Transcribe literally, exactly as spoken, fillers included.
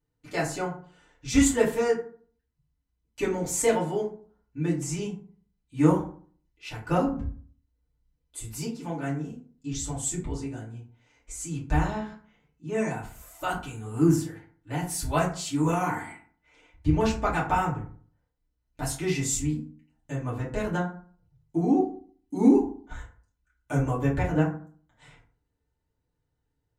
Juste le fait que mon cerveau me dit « Yo, Jacob, tu dis qu'ils vont gagner, ils sont supposés gagner. S'ils perdent, you're a fucking loser. That's what you are. » Puis moi, je suis pas capable parce que je suis un mauvais perdant. Ou, ou, un mauvais perdant.